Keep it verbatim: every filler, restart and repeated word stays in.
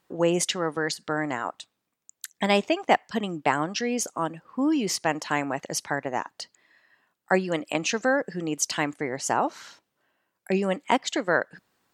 ways to reverse burnout. And I think that putting boundaries on who you spend time with is part of that. Are you an introvert who needs time for yourself? Are you an extrovert